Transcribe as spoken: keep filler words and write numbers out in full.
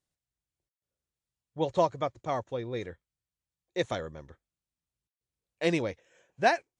We'll talk about the power play later. If I remember. Anyway, that